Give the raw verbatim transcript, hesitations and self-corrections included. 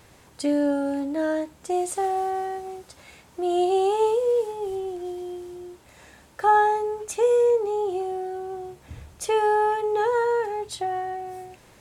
do not desert me. Continue to nurture